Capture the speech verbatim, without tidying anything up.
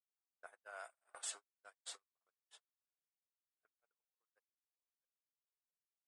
بعد رسول الله صلى الله عليه وسلم. أما الأمور التي